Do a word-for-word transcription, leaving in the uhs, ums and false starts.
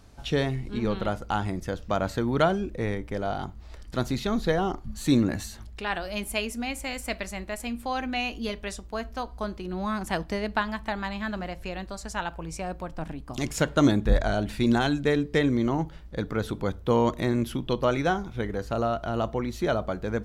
H y uh-huh. otras agencias para asegurar eh, que la transición sea seamless. Claro, en seis meses se presenta ese informe y el presupuesto continúa, o sea, ustedes van a estar manejando, me refiero entonces a la Policía de Puerto Rico. Exactamente, al final del término, el presupuesto en su totalidad regresa a la, a la policía, a la parte de